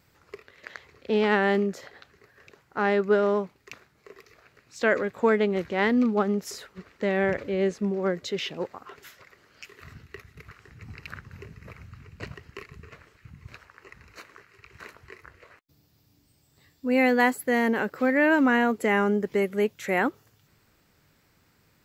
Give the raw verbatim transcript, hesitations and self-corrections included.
and I will start recording again once there is more to show off. We are less than a quarter of a mile down the Big Lake Trail.